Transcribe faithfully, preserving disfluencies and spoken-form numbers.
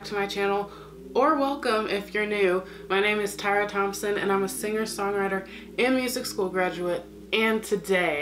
To my channel, or welcome if you're new. My name is Tyra Thompson and I'm a singer, songwriter, and music school graduate. And today